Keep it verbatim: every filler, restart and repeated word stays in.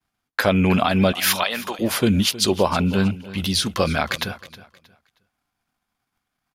kann nun einmal die freien Berufe nicht so behandeln wie die Supermärkte.